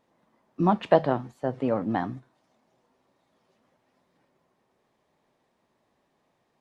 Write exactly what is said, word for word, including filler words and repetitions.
"Much better," said the old man.